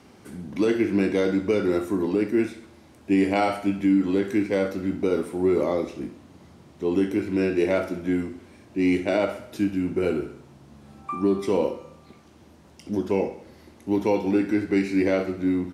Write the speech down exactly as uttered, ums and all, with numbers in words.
Lakers man gotta do better, and for the Lakers, they have to do. The Lakers have to do better for real, honestly. The Lakers man, they have to do. They have to do better. Real talk. Real talk. Real talk. The Lakers basically have to do.